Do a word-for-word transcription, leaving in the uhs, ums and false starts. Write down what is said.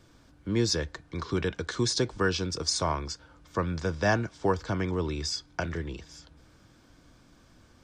Music included acoustic versions of songs from the then forthcoming release, Underneath.